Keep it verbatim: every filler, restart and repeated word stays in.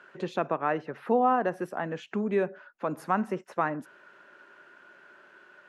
kritischer Bereiche vor. Das ist eine Studie von zweitausendzweiundzwanzig.